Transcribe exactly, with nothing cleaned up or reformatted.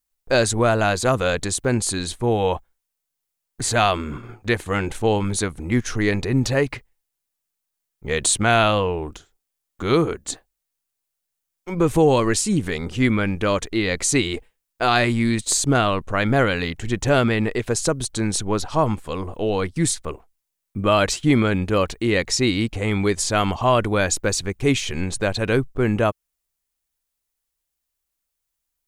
as well as other dispensers for some different forms of nutrient intake. It smelled good. Before receiving human dot E X E, I used smell primarily to determine if a substance was harmful or useful. But human dot E X E came with some hardware specifications that had opened up